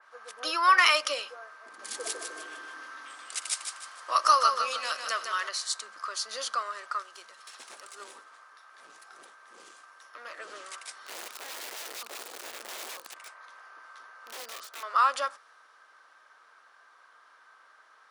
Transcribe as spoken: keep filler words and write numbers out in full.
Do you want an A K? What color? Green? No, never mind. That's a stupid question. Just go ahead and come and get the, the blue one. I'm at the green one. Um, I'll drop.